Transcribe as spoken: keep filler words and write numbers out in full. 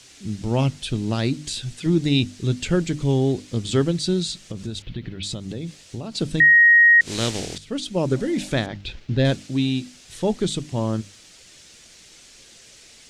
brought to light through the liturgical observances of this particular Sunday. Lots of things levels. First of all, the very fact that we focus upon